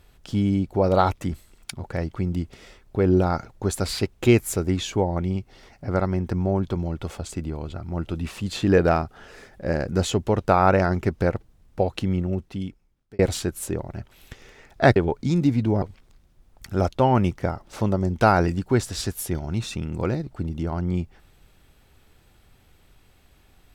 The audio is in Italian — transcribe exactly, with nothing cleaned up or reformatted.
chi quadrati, ok? Quindi quella, questa secchezza dei suoni è veramente molto molto fastidiosa, molto difficile da, eh, da sopportare anche per pochi minuti per sezione. Ecco, devo individuare la tonica fondamentale di queste sezioni singole, quindi di ogni